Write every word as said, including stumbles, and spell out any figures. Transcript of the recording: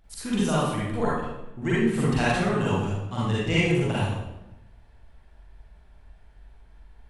Kutuzov's report, written from Tatarinova on the day of the battle.